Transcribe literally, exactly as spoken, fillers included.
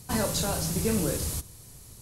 I helped her out to begin with.